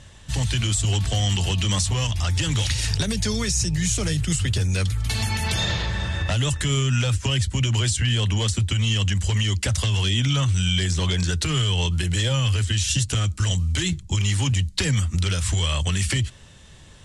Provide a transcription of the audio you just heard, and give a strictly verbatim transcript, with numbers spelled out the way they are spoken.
Tenter de se reprendre demain soir à Guingamp. La météo, et c'est du soleil tout ce week-end. Alors que la Foire Expo de Bressuire doit se tenir du premier au quatre avril, les organisateurs B B A réfléchissent à un plan B au niveau du thème de la foire. En effet,